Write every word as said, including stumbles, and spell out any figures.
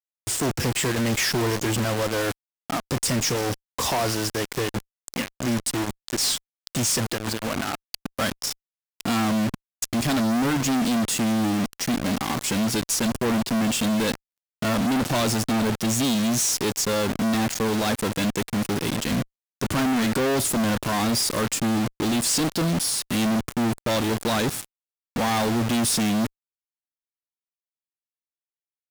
full picture to make sure that there's no other uh, potential causes that could, you know, lead to this, these symptoms and whatnot. Right. Um, and kind of merging into treatment options, it's important to mention that uh, menopause is not a disease, it's a natural life event that comes with aging. The primary goals for menopause are to relieve symptoms and improve quality of life while reducing